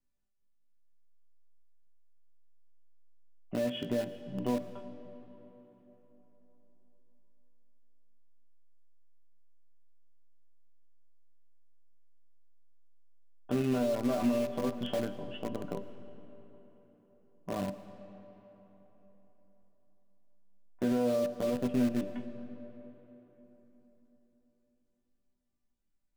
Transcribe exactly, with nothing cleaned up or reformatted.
ماشي جامد دور. لا لا ما اتفرجتش عليه فمش هقدر اجاوب. اه كده ثلاثة اتنين ليك.